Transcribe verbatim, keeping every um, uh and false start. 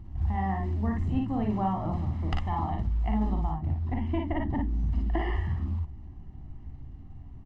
and works equally well over fruit salad and a little vodka.